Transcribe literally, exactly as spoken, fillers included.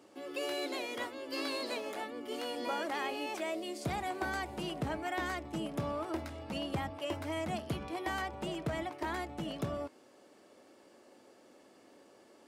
रंगीले रंगीले रंगीले बड़ाई चली शर्माती घबराती वो, पिया के घर इठलाती बल खाती वो।